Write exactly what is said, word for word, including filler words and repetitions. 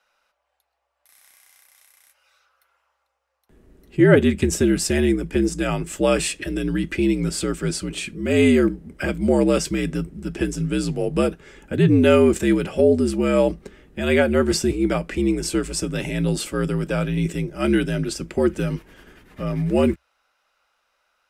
Here I did consider sanding the pins down flush and then repainting the surface, which may or have more or less made the, the pins invisible, but I didn't know if they would hold as well, and I got nervous thinking about painting the surface of the handles further without anything under them to support them. Um, one